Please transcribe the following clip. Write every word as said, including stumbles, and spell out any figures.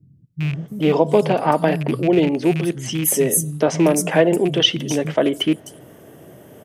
Die Roboter arbeiten ohnehin so präzise, dass man keinen Unterschied in der Qualität